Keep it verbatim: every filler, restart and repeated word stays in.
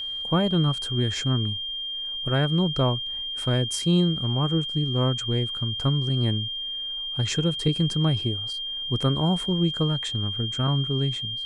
quiet enough to reassure me, but I have no doubt if I had seen a moderately large wave come tumbling in, I should have taken to my heels, with an awful recollection of her drowned relations.